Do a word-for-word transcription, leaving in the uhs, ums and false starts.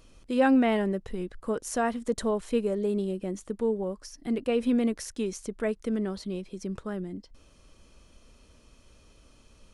The young man on the poop caught sight of the tall figure leaning against the bulwarks, and it gave him an excuse to break the monotony of his employment.